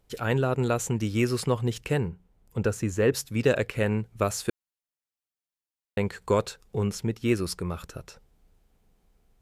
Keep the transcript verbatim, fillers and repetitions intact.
einladen lassen, die Jesus noch nicht kennen, und dass sie selbst wiedererkennen, was für ein Geschenk Gott uns mit Jesus gemacht hat.